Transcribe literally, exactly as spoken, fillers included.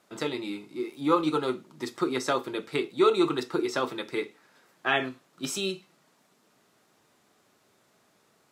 I'm telling you, you're only gonna just put yourself in the pit. You're only gonna just put yourself in the pit. And you see,